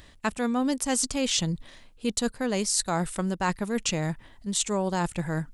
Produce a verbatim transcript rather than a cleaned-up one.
After a moment's hesitation, he took her lace scarf from the back of her chair and strolled after her.